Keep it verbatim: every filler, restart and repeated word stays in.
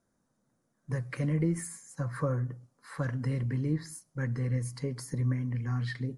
The Kennedys suffered for their beliefs, but their estates remained largely